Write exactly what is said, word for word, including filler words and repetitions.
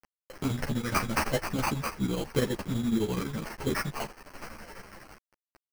and coming in a text message, you will get it in your notification pop.